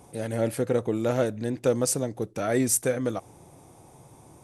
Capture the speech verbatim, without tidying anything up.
يعني هي الفكرة كلها ان انت مثلا كنت عايز تعمل